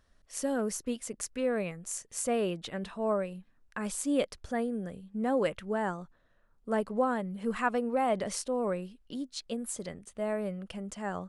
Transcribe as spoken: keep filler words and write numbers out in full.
So speaks experience, sage and hoary. I see it plainly, know it well, like one who, having read a story, each incident therein can tell.